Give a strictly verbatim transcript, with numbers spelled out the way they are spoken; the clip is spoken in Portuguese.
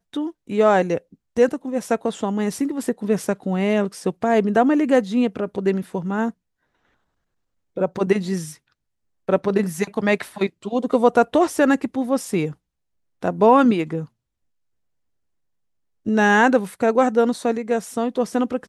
E olha, tenta conversar com a sua mãe assim que você conversar com ela, com seu pai, me dá uma ligadinha para poder me informar, para poder dizer, para poder dizer como é que foi tudo, que eu vou estar torcendo aqui por você. Tá bom, amiga? Nada, vou ficar aguardando sua ligação e torcendo para que